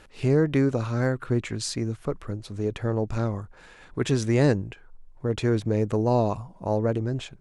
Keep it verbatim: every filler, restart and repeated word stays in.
Here do the higher creatures see the footprints of the eternal power, which is the end, whereto is made the law already mentioned.